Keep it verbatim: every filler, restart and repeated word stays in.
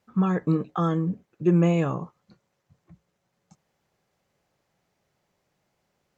Martin on Vimeo.